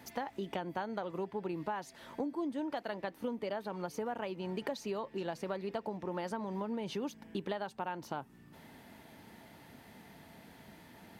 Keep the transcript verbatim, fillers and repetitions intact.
i cantant del grup Obrim Pas, un conjunt que ha trencat fronteres amb la seva reivindicació i la seva lluita compromesa amb un món més just i ple d'esperança.